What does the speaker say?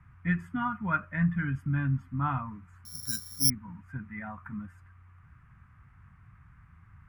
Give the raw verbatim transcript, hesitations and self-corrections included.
"It's not what enters men's mouths that's evil," said the alchemist.